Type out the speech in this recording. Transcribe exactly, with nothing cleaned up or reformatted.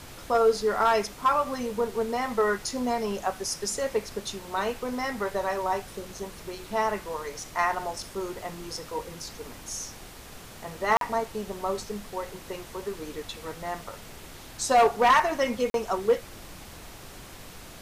close your eyes. Probably wouldn't remember too many of the specifics, but you might remember that I like things in three categories: animals, food, and musical instruments. And that might be the most important thing for the reader to remember. So rather than giving a lit